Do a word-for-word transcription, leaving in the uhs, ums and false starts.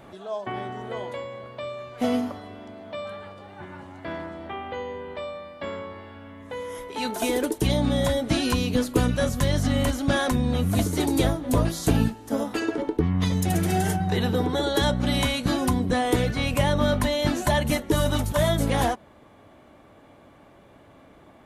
Di lo, di lo. Hey. Yo quiero que me digas cuántas veces, mami, fuiste mi amorcito. Perdona la pregunta, he llegado a pensar que todo fue acá.